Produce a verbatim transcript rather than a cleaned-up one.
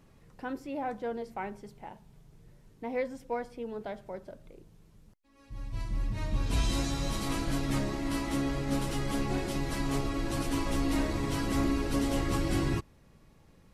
Come see how Jonas finds his path. Now here's the sports team with our sports update.